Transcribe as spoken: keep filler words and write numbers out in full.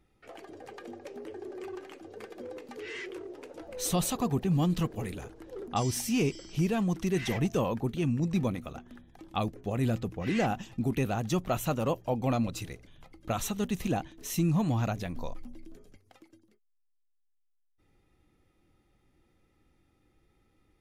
शशक गोटे मंत्र पढ़ला आउ सीए हीरा मोती रे जड़ित गोटे मुदी बनेगला आउ पढ़ला तो पढ़ला गोटे राजप्रासादर अगणा मझिरे। प्रासादटी थिला सिंह महाराजांक।